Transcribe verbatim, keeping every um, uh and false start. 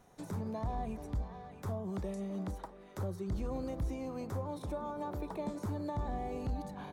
Tonight, hold hands, cause in unity we grow strong, Africans unite.